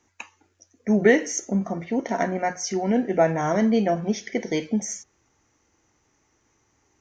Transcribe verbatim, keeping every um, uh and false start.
Doubles und Computeranimationen übernahmen die noch nicht gedrehten Szenen.